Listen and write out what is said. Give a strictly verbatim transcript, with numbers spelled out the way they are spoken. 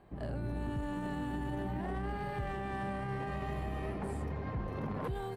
Arise, blow